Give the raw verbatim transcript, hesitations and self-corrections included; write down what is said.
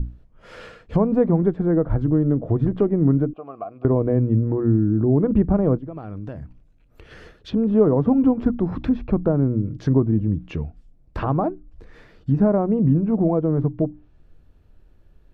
현재 경제체제가 가지고 있는 고질적인 문제점을 만들어낸 인물로는 비판의 여지가 많은데 심지어 여성 정책도 후퇴시켰다는 증거들이 좀 있죠. 다만 이 사람이 민주공화정에서